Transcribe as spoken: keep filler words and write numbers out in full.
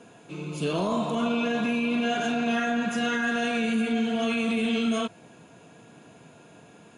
صراط الذين أنعمت عليهم غير المغضوب